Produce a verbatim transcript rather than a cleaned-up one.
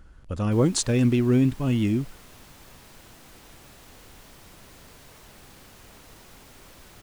But I won't stay and be ruined by you.